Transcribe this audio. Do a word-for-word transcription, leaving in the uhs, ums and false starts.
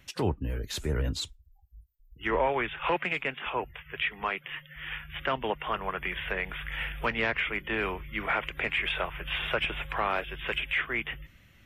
extraordinary experience. You're always hoping against hope that you might stumble upon one of these things. When you actually do, you have to pinch yourself. It's such a surprise. It's such a treat.